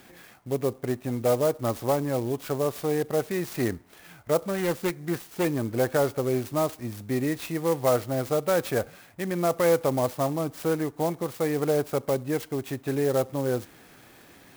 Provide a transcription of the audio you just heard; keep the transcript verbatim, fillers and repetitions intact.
будут претендовать на звание лучшего в своей профессии. Родной язык бесценен, для каждого из нас, и сберечь его важная задача. Именно поэтому основной целью конкурса является поддержка учителей родного языка.